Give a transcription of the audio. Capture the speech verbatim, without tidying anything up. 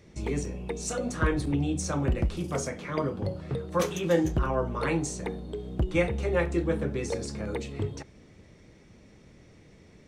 Is it? Sometimes we need someone to keep us accountable for even our mindset. Get connected with a business coach.